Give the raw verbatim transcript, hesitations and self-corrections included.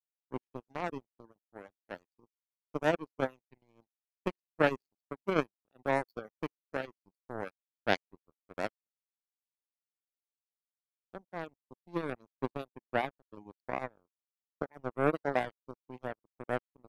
which does not include insurance prices. So that is going to mean fixed prices for goods and also fixed prices for factors of production. Sometimes the theorem is presented graphically as follows. So on the vertical axis we have the production of